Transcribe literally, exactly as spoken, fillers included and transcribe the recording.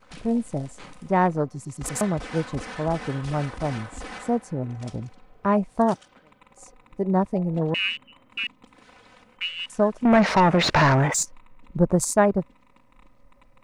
Princess, dazzled to see so much riches collected in one place, said to Aladdin, I thought that nothing in the world sold my father's palace, but the sight of